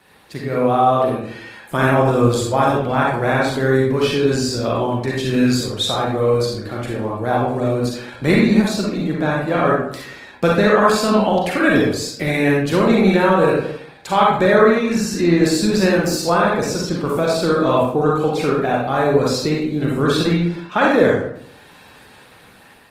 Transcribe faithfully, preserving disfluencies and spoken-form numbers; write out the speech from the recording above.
to go out and find all those wild black raspberry bushes uh, along ditches or side roads in the country, along gravel roads. Maybe you have some in your backyard, but there are some alternatives. And joining me now to talk berries is Suzanne Slack, Assistant Professor of Horticulture at Iowa State University. Hi there.